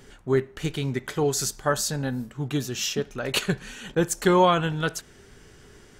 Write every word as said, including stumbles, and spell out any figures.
with picking the closest person and who gives a shit. Like, let's go on and let's